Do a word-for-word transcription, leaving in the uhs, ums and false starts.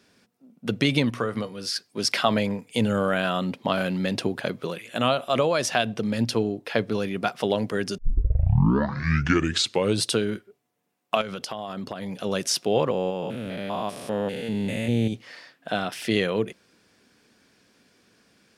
the big improvement was was coming in and around my own mental capability. And I, I'd always had the mental capability to bat for long periods of you get exposed to over time playing elite sport or uh, in any uh, field.